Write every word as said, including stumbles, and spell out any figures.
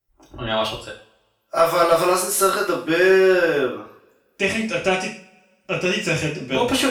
אני ממש רוצה. אבל, אבל אז נצטרך לדבר. טכנית, אתה תצטרך לדבר. או פשוט